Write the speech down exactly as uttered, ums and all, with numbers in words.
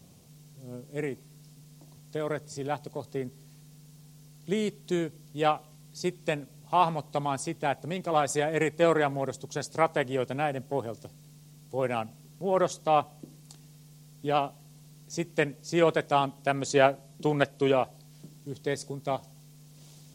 eri teoreettisiin lähtökohtiin liittyy, ja sitten hahmottamaan sitä, että minkälaisia eri teorianmuodostuksen strategioita näiden pohjalta voidaan muodostaa. Ja sitten sijoitetaan tämmöisiä tunnettuja yhteiskunta